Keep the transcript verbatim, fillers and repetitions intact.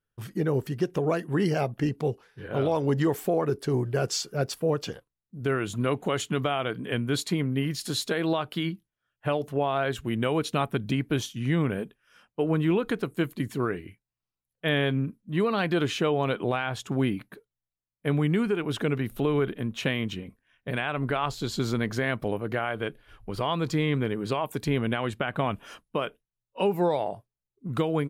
you know, if you get the right rehab people yeah. along with your fortitude, that's that's fortunate. There is no question about it. And this team needs to stay lucky health-wise. We know it's not the deepest unit. But when you look at the fifty-three, and you and I did a show on it last week, and we knew that it was going to be fluid and changing. And Adam Gostis is an example of a guy that was on the team, then he was off the team, and now he's back on. But overall, going